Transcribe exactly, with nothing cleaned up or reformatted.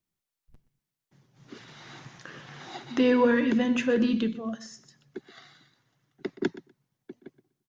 They were eventually divorced.